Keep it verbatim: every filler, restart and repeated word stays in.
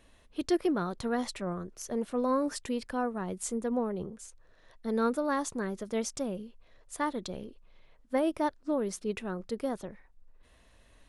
He took him out to restaurants and for long streetcar rides in the mornings, and on the last night of their stay, Saturday, they got gloriously drunk together.